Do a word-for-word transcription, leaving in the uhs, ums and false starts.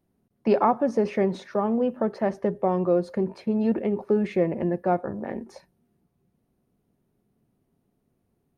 The opposition strongly protested Bongo's continued inclusion in the government.